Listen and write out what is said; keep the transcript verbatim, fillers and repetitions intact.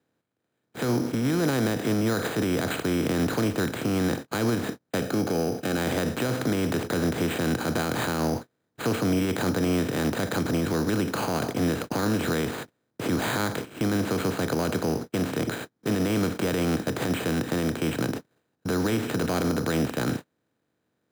So you and I met in New York City, actually, in twenty thirteen. I was at Google, and I had just made this presentation about how social media companies and tech companies were really caught in this arms race to hack human social psychological instincts in the name of getting attention and engagement, the race to the bottom of the brainstem.